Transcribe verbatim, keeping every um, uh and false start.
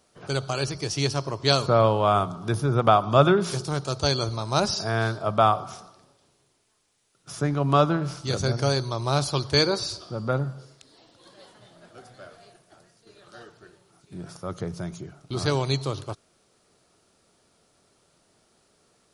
Pero parece que sí es apropiado. So um, this is about mothers. Esto se trata de las mamás. And about single mothers. Y acerca de mamás solteras. Is that better? Yes. Okay. Thank you. Luce bonito.